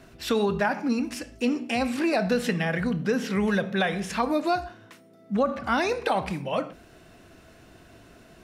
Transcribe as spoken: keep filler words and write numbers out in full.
So that means in every other scenario, this rule applies. However, what I am talking about